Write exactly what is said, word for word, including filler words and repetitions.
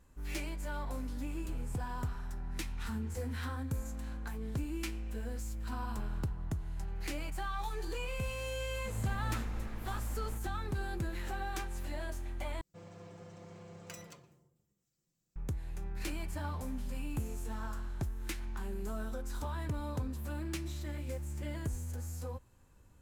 Peter und Lisa, Hand in Hand, ein Liebespaar. Peter und Lisa, was zusammengehört wird. Peter und Lisa, all eure Träume und Wünsche, jetzt ist es so.